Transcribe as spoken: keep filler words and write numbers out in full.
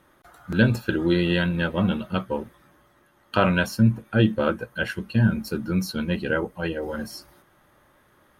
Llant tfelwiyin-nniḍen n Apple, qqaren-asent iPad acu kan tteddun s unagraw iOS.